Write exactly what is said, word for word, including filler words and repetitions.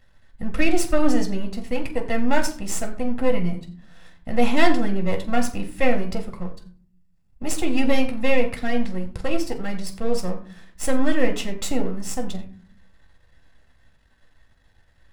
and predisposes me to think that there must be something good in it, and the handling of it must be fairly difficult. Mister Ewbank very kindly placed at my disposal some literature, too, on the subject.